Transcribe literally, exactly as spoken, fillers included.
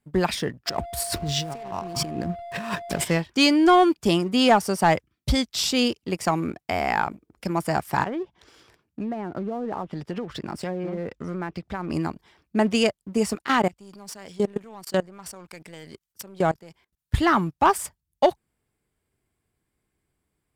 blusher drops. Ja, jag ser. Det är någonting, det är alltså så här peachy liksom, eh, kan man säga färg. Men, och jag har ju alltid lite rouge innan, så jag är ju romantic plum innan. Men det, det som är att det är någon så här hyaluronsyra, det är massa olika grejer som gör att det plampas och